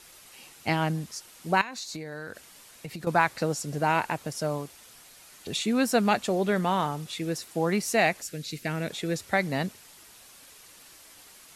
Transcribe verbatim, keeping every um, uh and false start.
And last year, if you go back to listen to that episode, she was a much older mom. She was forty-six when she found out she was pregnant.